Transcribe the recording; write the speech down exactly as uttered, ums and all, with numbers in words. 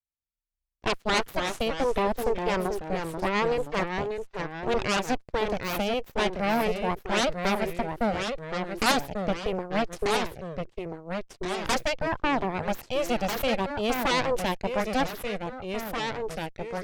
At once of sheep and goats and camels grew strong and healthy. When Isaac planted seeds, they grew into a great harvest of food. Isaac became a rich man. As they grew older, it was easy to see that Esau and Jacob were different.